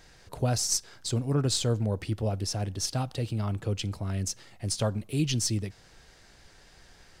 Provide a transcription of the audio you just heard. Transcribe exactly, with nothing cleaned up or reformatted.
quests. So in order to serve more people, I've decided to stop taking on coaching clients and start an agency that